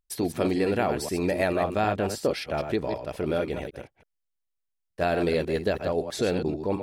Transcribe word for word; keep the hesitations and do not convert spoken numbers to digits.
stod familjen Rausing med en av världens största privata förmögenheter. Därmed är detta också en bok om